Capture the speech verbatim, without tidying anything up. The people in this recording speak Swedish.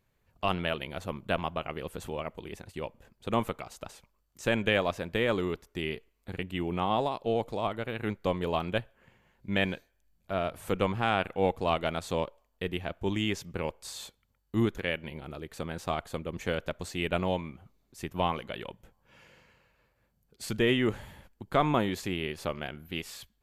anmälningar som, där man bara vill försvåra polisens jobb. Så de förkastas. Sen delas en del ut till regionala åklagare runt om i landet. Men uh, för de här åklagarna så är de här polisbrottsutredningarna liksom en sak som de sköter på sidan om sitt vanliga jobb. Så det är ju, kan man ju se som en viss